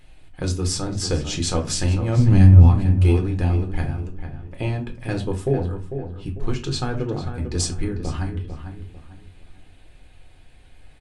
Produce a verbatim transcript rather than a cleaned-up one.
As the sun set, she saw the same young man walking gaily down the path, and, as before, he pushed aside the rock and disappeared behind it.